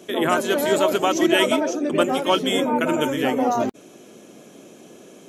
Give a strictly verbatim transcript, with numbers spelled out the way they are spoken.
यहाँ से जब सीओ साहब से बात हो जाएगी तो बंद की कॉल भी खत्म कर दी जाएगी।